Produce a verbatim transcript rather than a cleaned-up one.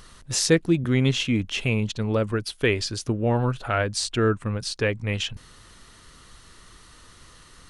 The sickly greenish hue changed in Leverett's face as the warmer tides stirred from its stagnation.